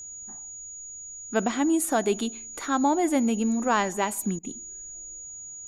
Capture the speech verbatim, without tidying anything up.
و به همین سادگی تمام زندگیمون رو از دست میدیم.